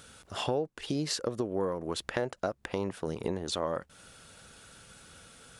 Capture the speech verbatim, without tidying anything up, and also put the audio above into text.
The whole peace of the world was pent up painfully in his heart.